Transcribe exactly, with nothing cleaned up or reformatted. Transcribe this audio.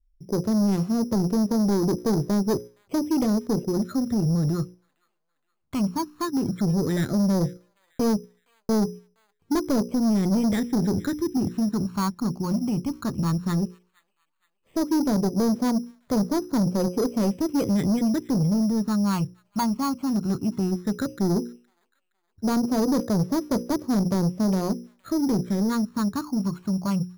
Của con người hai tầng kinh doanh đều bị tổn gia dụng, trong khi đó của cuốn không thể mở được. Cảnh sát xác định chủ hộ là ông N. T. U. Mắc kẹt trong nhà nên đã sử dụng các thiết bị chuyên dụng phá cửa cuốn để tiếp cận đám cháy. Sau khi vào được bên trong, cảnh sát phòng cháy chữa cháy phát hiện nạn nhân bất tỉnh nên đưa ra ngoài, bàn giao cho lực lượng y tế sơ cấp cứu. Đám cháy được cảnh sát dập tắt hoàn toàn sau đó, không để cháy lan sang các khu vực xung quanh.